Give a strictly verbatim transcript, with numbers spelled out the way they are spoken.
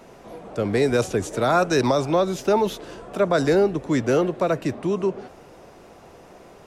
Também desta estrada, mas nós estamos trabalhando, cuidando para que tudo